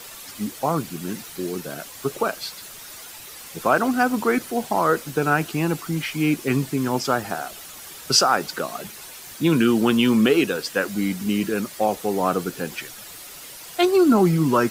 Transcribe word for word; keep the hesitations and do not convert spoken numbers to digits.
the argument for that request. If I don't have a grateful heart, then I can't appreciate anything else I have. Besides, God, you knew when you made us that we'd need an awful lot of attention. And you know you like